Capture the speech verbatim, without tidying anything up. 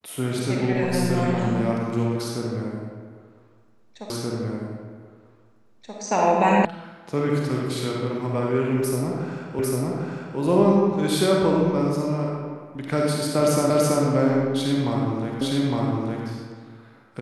Süreçte Teşekkür bulunmak ederim bu isterim arada. yani yardımcı olmak isterim yani. Çok İsterim yani. çok sağ ol. Ben Tabii ki tabii ki şey yaparım, haber veririm sana. O sana. O zaman e, şey yapalım, ben sana birkaç istersen dersen ben şeyim var direkt, şeyim var direkt.